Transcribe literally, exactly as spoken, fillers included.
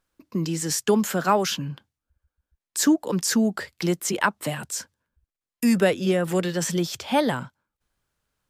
dieses dumpfe Rauschen. Zug um Zug glitt sie abwärts. Über ihr wurde das Licht heller.